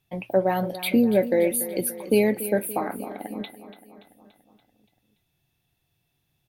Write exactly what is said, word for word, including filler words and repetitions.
around the two rivers is cleared for farmland.